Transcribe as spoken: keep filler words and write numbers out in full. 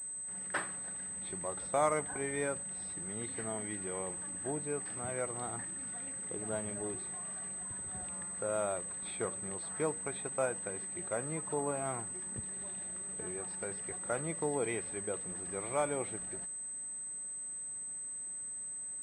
Чебоксары, привет. Семенихином видео будет, наверное, когда-нибудь. Так, черт, не успел прочитать. Тайские каникулы. Привет с тайских каникул. Рейс ребятам задержали уже.